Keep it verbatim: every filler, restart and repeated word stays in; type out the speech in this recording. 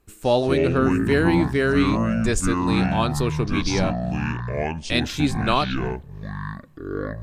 following her very, very distantly on social media, and she's not